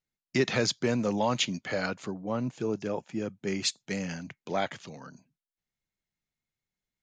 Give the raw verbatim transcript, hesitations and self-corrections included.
It has been the launching pad for one Philadelphia-based band, Blackthorn.